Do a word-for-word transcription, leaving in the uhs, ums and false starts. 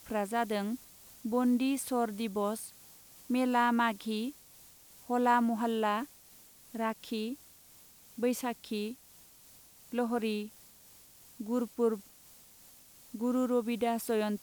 आयदाफोरा जादों बन्दी छर दिवस, मेला माघी, ह'ला महाल्ला, राखी, बैसाखी, ल'हड़ी, गुरपर्ब, गुरु रबिदास जयन्ती।